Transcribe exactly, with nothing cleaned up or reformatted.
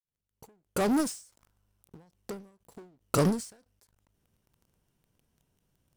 Kokende. Vannet var kokende søtt.